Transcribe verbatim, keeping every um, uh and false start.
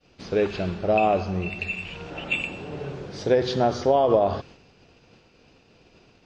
Srećan praznik, srećna slava.